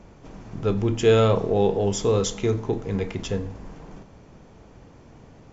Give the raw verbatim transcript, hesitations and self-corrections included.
the butcher was also a skilled cook in the kitchen